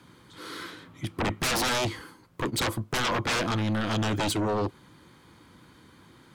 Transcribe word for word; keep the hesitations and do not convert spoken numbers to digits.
He's pretty busy, put himself about a bit. I mean, I know these are all